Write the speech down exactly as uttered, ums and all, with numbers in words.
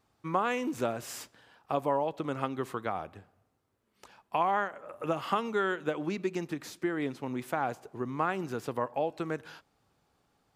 reminds us of our ultimate hunger for God. Our, the hunger that we begin to experience when we fast reminds us of our ultimate